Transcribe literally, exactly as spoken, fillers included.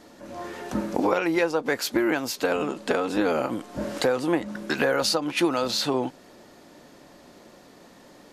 Well, years of experience tell, tells you, um, tells me there are some tuners who